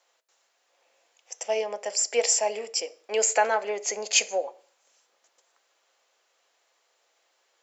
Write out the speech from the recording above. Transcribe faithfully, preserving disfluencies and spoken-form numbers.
В твоем это в сбер салюте не устанавливается ничего.